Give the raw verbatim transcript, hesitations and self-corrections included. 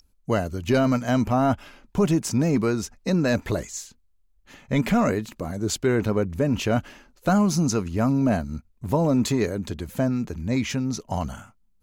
where the German Empire put its neighbours in their place. Encouraged by the spirit of adventure, thousands of young men volunteered to defend the nation's honour.